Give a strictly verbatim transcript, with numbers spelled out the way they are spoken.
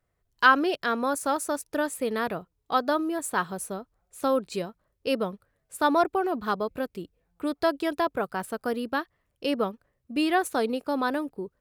ଆମେ ଆମ ସଶସ୍ତ୍ର ସେନାର ଅଦମ୍ୟ ସାହସ, ଶୌର୍ଯ୍ୟ ଏବଂ ସମର୍ପଣ ଭାବ ପ୍ରତି କୃତଜ୍ଞତା ପ୍ରକାଶ କରିବା ଏବଂ ବୀର ସୈନିକମାନଙ୍କୁ